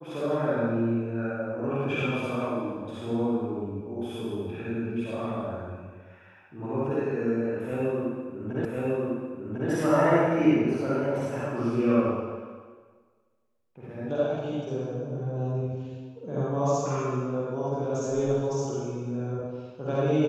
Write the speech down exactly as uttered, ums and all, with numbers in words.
بصراحة يعني آه، ما روحتش أنا بصراحة الأسوان والأقصر والحتت دي بصراحة يعني مناطق آه، فاهم بنسمع عنها كتير، بنسمع إن هي تستحق الزيارة. أنت فاهم؟ لا أكيد، آه، يعني هم أصلا المناطق الأثرية في مصر الغنية